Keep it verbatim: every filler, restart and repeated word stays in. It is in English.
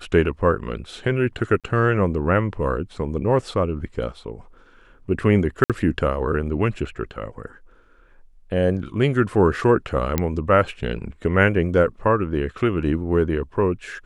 state apartments, Henry took a turn on the ramparts on the north side of the castle, between the Curfew Tower and the Winchester Tower, and lingered for a short time on the bastion, commanding that part of the acclivity where the approach